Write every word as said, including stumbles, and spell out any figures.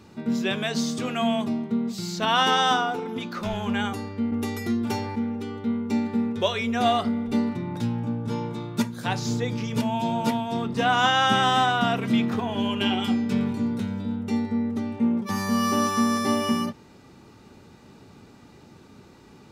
زمستونو سر میکنم با اینا خستگیمو در میکنم.